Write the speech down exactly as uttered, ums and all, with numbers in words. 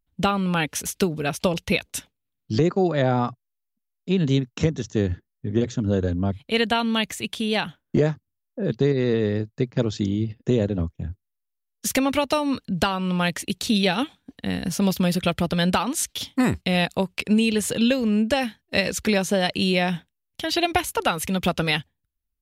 Danmarks stora stolthet. Lego är en av de kändaste virksomheder i Danmark. Är det Danmarks IKEA? Ja, det, det kan du säga. Det är det nog, ja. Ska man prata om Danmarks IKEA eh, så måste man ju såklart prata med en dansk. Mm. Eh, och Nils Lunde eh, skulle jag säga är kanske den bästa dansken att prata med.